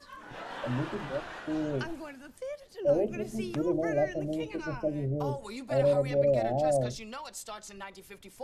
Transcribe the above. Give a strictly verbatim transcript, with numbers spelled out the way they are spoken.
going to the theater tonight. We're going to see Yul Brynner and the King and I. Oh, well, you better hurry up and get her dressed, because you know it starts in nineteen fifty-four.